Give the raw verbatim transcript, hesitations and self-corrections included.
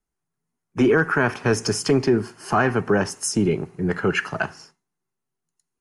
The aircraft has distinctive five-abreast seating in the coach class.